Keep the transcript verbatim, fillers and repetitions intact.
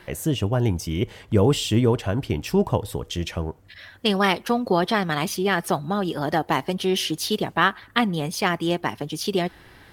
四十万令吉，由石油产品出口所支撑。另外，中国占马来西亚总贸易额的百分之十七点八，按年下跌百分之七点。